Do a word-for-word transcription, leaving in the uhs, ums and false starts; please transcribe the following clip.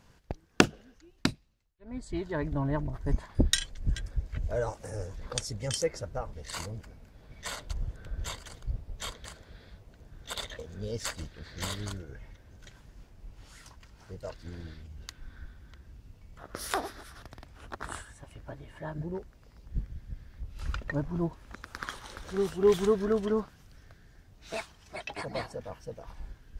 J'ai jamais essayé direct dans l'herbe en fait. Alors, euh, quand c'est bien sec, ça part, mais sinon... Agnès qui est tout peu... C'est parti. Ça fait pas des flammes, boulot. Ouais, boulot. Boulot, boulot, boulot, boulot, boulot. Ça part, ça part, ça part.